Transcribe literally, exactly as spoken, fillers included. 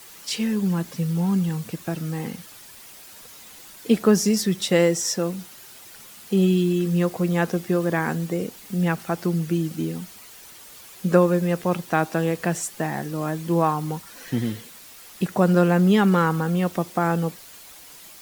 c'è un matrimonio anche per me. E così è successo. Il mio cognato più grande mi ha fatto un video dove mi ha portato al castello, al Duomo. Mm-hmm. E quando la mia mamma e mio papà hanno